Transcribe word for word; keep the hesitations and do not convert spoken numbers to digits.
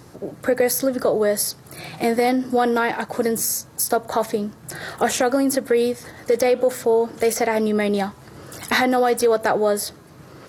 progressively got worse, and then one night I couldn't s- stop coughing. I was struggling to breathe. The day before, they said I had pneumonia. I had no idea what that was.